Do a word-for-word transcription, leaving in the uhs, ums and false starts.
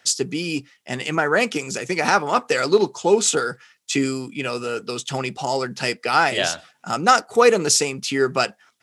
to be, and in my rankings, I think I have them up there a little closer to, you know, the, those Tony Pollard type guys. Yeah. Um, not quite on the same tier, but